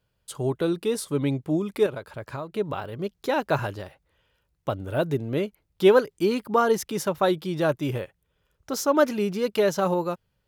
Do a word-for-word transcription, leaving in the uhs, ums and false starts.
उस होटल के swimming pool के रखरखाव के बारे में क्या कहा जाए, पंद्रह दिन में केवल एक बार इसकी सफाई की जाती है, तो समझ लीजिए कैसा होगा।